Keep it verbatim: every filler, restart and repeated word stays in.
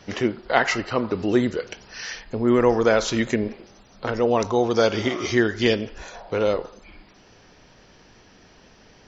to actually come to believe it. And we went over that, so you can, I don't want to go over that here again, but uh,